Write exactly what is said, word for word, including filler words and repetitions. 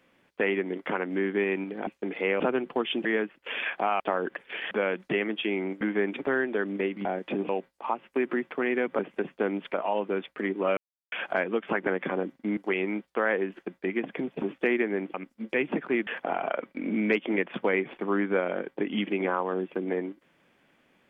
state and then kind of move in uh, some hail. Southern portion areas uh, start the damaging move in southern. There may be uh, to little, possibly a brief tornado, but systems, but all of those pretty low. Uh, it looks like that kind of wind threat is the biggest concern in the state, and then um, basically uh, making its way through the, the evening hours and then